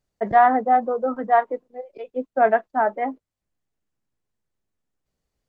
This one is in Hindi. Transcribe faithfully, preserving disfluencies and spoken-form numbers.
हजार हजार दो दो हजार के तुम्हें एक एक प्रोडक्ट्स आते हैं।